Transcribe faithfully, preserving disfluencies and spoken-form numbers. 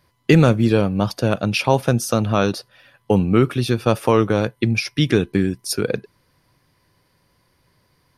Immer wieder macht er an Schaufenstern Halt, um mögliche Verfolger im Spiegelbild zu entdecken.